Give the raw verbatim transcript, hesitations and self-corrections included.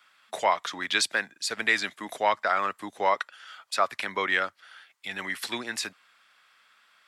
Quoc. So we just spent seven days in Phu Quoc, the island of Phu Quoc, south of Cambodia. And then we flew into